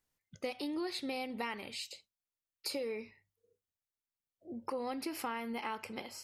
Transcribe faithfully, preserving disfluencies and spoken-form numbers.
The Englishman vanished, too, gone to find the alchemist.